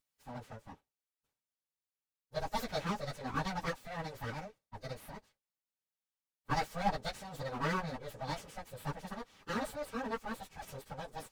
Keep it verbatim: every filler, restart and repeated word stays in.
So, so, so. Being physically healthy that you know, are they without fear and anxiety of getting sick? Are they free of addictions and immorality and abusive relationships and selfishness? Honestly, it's hard enough for us as Christians to live this